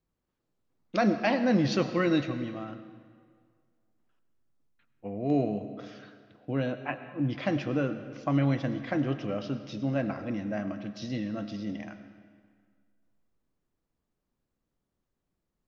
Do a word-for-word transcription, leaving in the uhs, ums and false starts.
那你哎，那你是湖人的球迷吗？哦，湖人，哎，你看球的方面问一下，你看球主要是集中在哪个年代吗？就几几年到几几年啊？